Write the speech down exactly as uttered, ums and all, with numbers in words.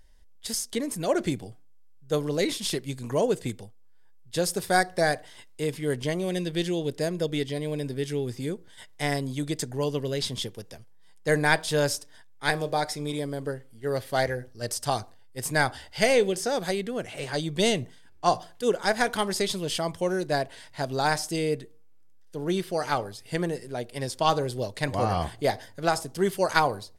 just getting to know the people, the relationship you can grow with people. Just the fact that if you're a genuine individual with them, they'll be a genuine individual with you, and you get to grow the relationship with them. They're not just, I'm a Boxing Media member, you're a fighter, let's talk. It's now, hey, what's up? How you doing? Hey, how you been? Oh, dude, I've had conversations with Sean Porter that have lasted three, four hours. Him and like and his father as well, Ken Porter. Wow. Yeah, have lasted three, four hours.